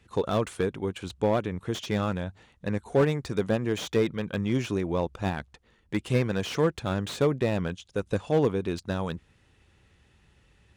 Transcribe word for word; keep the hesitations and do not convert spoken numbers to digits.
outfit which was bought in Christiania, and according to the vendor's statement unusually well packed, became in a short time so damaged that the whole of it is now in